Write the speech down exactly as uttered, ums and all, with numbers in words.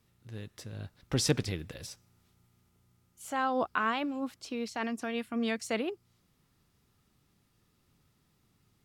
that uh, precipitated this? So I moved to San Antonio from New York City.